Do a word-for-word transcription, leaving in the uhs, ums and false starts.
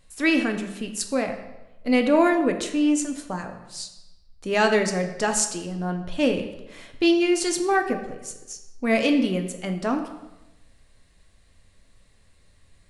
three hundred feet square, and adorned with trees and flowers. The others are dusty and unpaved, being used as marketplaces, where Indians and donkeys